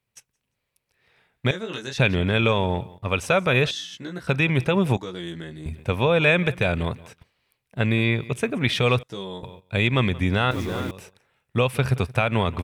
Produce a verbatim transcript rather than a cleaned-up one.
מעבר לזה שאני עונה לו, אבל סבא, יש שני נכדים יותר מבוגרים ממני, תבוא אליהם בטענות. אני רוצה גם לשאול אותו, האם המדינה הזאת לא הופכת אותנו